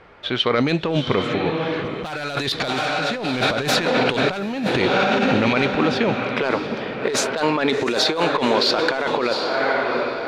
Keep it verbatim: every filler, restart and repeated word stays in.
asesoramiento a un prófugo para la descalificación me parece totalmente una manipulación. Claro, es tan manipulación como sacar a colación